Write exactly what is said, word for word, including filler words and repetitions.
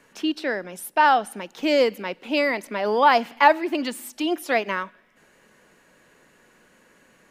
teacher, my spouse, my kids, my parents, my life, everything just stinks right now.